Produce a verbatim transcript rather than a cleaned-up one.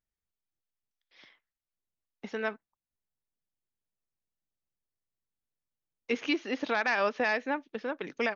Es una, es que es, es rara, o sea, es una, es una película